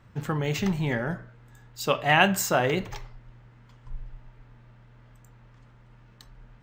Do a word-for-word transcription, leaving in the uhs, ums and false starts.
information here. So add site.